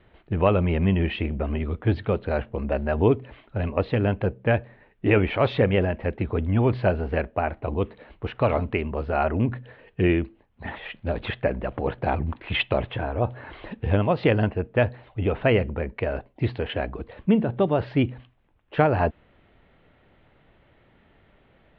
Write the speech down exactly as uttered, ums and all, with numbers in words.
valamilyen minőségben mondjuk a közigazgatásban benne volt, hanem azt jelentette, és azt sem jelenthetik, hogy nyolcszázezer párttagot most karanténba zárunk, ne Isten deportálunk kis tartsára, hanem azt jelentette, hogy a fejekben kell tisztaságot. Mind a tavaszi család